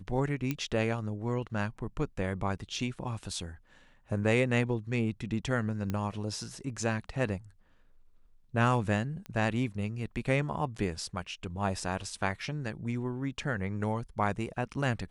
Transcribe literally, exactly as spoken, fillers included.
reported each day on the world map were put there by the chief officer, and they enabled me to determine the Nautilus's exact heading. Now then, that evening, it became obvious, much to my satisfaction, that we were returning north by the Atlantic